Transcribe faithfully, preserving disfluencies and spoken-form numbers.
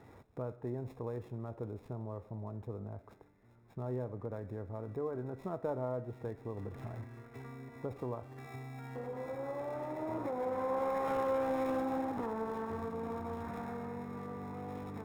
but the installation method is similar from one to the next. So now you have a good idea of how to do it, and it's not that hard, it just takes a little bit of time. Best of luck.